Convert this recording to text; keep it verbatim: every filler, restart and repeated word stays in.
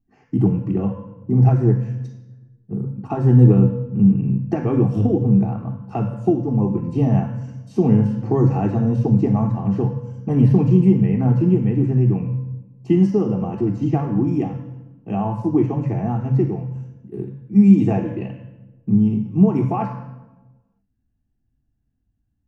一种比较，因为它是，呃，它是那个，嗯，代表一种厚重感嘛，它厚重啊，稳健啊。送人普洱茶相当于送健康长寿，那你送金骏眉呢？金骏眉就是那种金色的嘛，就是吉祥如意啊，然后富贵双全啊，像这种呃寓意在里边。你茉莉花